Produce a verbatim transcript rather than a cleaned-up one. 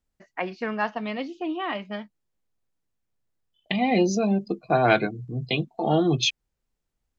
A gente não gasta menos de cem reais, né? É, exato, cara. Não tem como.